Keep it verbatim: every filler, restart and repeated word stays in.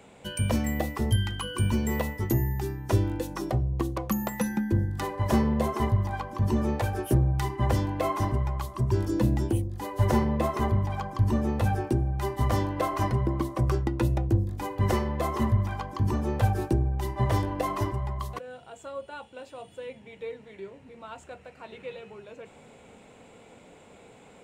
असा होता आपला शॉपचा एक डिटेल्ड व्हिडिओ. मी मास्क आता खाली केलाय बोलण्यासाठी.